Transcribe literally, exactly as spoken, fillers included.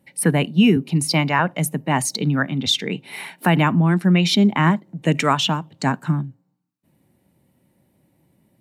so that you can stand out as the best in your industry. Find out more information at the draw shop dot com.